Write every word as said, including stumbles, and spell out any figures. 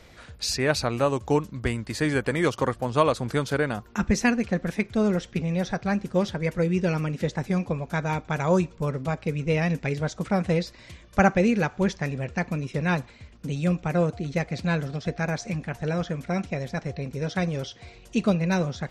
se ha saldado con veintiséis detenidos. Corresponsal Asunción Serena. A pesar de que el prefecto de los Pirineos Atlánticos había prohibido la manifestación convocada para hoy por Bake Bidea en el País Vasco francés para pedir la puesta en libertad condicional de Jon Parot y Jacques Nal, los dos etarras encarcelados en Francia desde hace treinta y dos años y condenados a